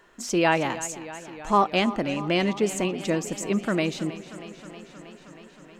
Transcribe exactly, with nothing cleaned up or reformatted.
C I S. Paul Anthony manages Saint Joseph's information